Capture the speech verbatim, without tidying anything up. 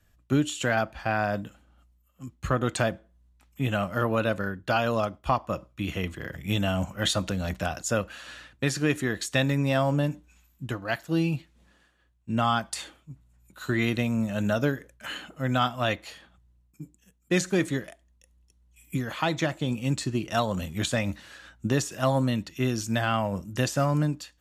Bootstrap had prototype, you know, or whatever, dialog pop-up behavior, you know, or something like that. So basically, if you're extending the element directly, not creating another, or not like, basically if you're you're hijacking into the element, you're saying this element is now this element,